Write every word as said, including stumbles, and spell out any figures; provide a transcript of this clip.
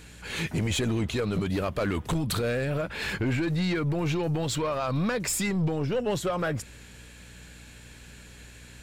Et Michel Drucker ne me dira pas le contraire. Je dis bonjour, bonsoir à Maxime. Bonjour, bonsoir Maxime.